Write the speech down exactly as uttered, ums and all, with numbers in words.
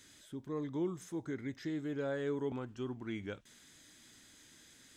Sopra il golfo che riceve da Euro maggior briga.